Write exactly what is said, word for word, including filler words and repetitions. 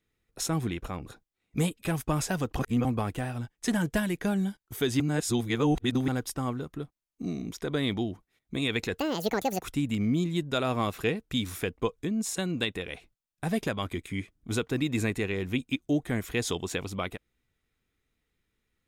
sans vous les prendre. Mais quand vous pensez à votre propre compte bancaire, tu sais, dans le temps à l'école, là, vous faisiez une sauvegarde dans la petite enveloppe, là. Hum, c'était bien beau. Mais avec le temps, vous a coûté des milliers de dollars en frais, puis vous ne faites pas une scène d'intérêt. Avec la Banque Q, vous obtenez des intérêts élevés et aucun frais sur vos services bancaires.